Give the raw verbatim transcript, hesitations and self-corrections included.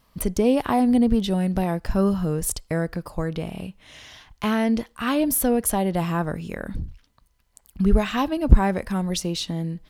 Today, I am going to be joined by our co-host, Erica Corday, and I am so excited to have her here. We were having a private conversation